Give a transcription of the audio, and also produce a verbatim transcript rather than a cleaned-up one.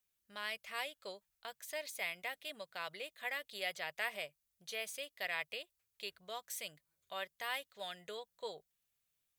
मॉय Thai को अक्सर सैंडा के मुकाबले खड़ा किया जाता है, जैसे कराटे, किकबॉक्सिंग और ताइ क्वोन डो को।